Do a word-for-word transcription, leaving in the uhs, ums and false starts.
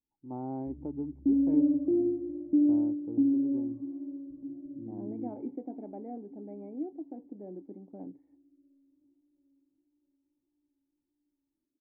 Mas tá dando tudo certo, assim. Tá, tá dando tudo bem. Ah, legal. E você tá trabalhando também aí ou tá só estudando por enquanto?